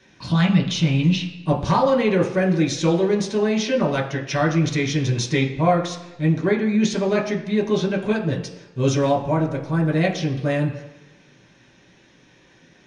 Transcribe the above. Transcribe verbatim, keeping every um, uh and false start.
Climate change, a pollinator-friendly solar installation, electric charging stations in state parks, and greater use of electric vehicles and equipment. Those are all part of the Climate Action Plan